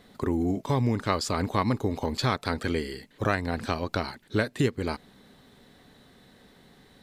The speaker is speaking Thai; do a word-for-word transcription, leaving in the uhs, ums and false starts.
รู้ข้อมูลข่าวสารความมั่นคงของชาติทางทะเลรายงานข่าวอากาศและเทียบเวลา